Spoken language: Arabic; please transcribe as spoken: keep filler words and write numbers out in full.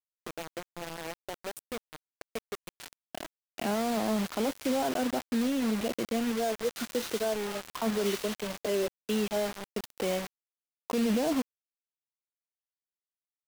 اه اه خلصتي بقى الأربع سنين ورجعتي تاني بقى البيت، سبت بقى المحافظة اللي كنت مغتربة فيها، وسبت كل ده.